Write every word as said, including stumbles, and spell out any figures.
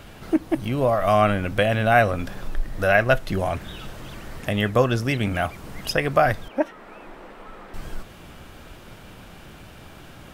You are on an abandoned island that I left you on. And your boat is leaving now. Say goodbye. What?